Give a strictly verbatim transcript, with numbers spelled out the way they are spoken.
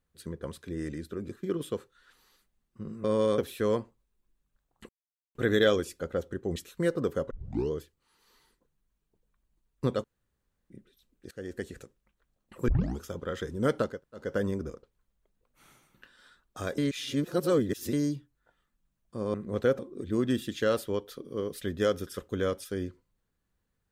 там склеили из других вирусов. Это все проверялось как раз при помощи таких методов и опробовалось. Ну, так, исходя из каких-то соображений. Но это так, это, так, это анекдот. А ищи Хазоисей. Вот это люди сейчас вот следят за циркуляцией